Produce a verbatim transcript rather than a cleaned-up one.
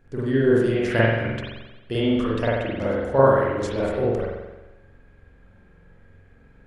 The rear of the entrapment, being protected by the quarry, was left open.